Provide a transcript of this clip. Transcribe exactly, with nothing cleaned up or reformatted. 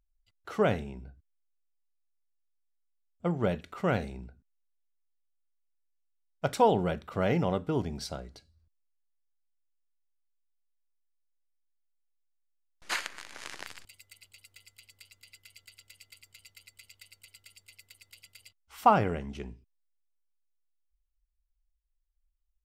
crane, a red crane, a tall red crane on a building site. Fire engine,